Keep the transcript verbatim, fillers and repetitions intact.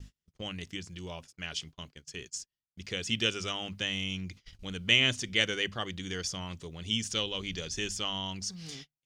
the point if he doesn't do all the Smashing Pumpkins hits. Because he does his own thing. When the band's together, they probably do their songs. But when he's solo, he does his songs. Mm-hmm.